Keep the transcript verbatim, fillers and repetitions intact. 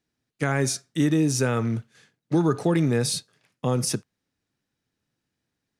Guys, it is, um, we're recording this on September